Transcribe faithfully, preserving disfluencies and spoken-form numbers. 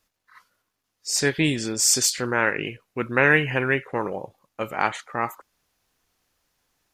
Ceres's sister Mary would marry Henry Cornwall of Ashcroft.